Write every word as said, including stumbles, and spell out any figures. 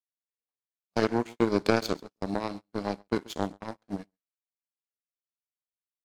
They walked through the desert with their mind filled with books on alchemy.